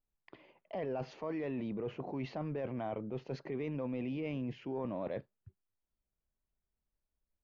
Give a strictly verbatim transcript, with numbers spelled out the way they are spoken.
Ella sfoglia il libro su cui San Bernardo sta scrivendo omelie in suo onore.